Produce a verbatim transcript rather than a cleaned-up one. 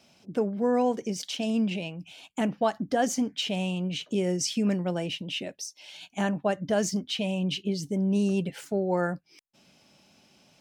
The world is changing, and what doesn't change is human relationships. And what doesn't change is the need for